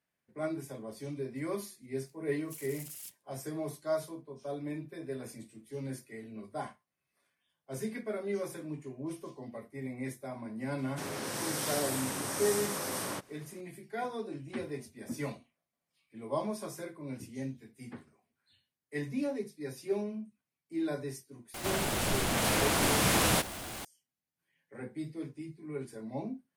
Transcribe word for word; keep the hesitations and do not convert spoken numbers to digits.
plan de salvación de Dios, y es por ello que hacemos caso totalmente de las instrucciones que Él nos da. Así que para mí va a ser mucho gusto compartir en esta mañana con cada uno de ustedes el significado del día de expiación. Y lo vamos a hacer con el siguiente título: el día de expiación y la destrucción. Repito el título del sermón: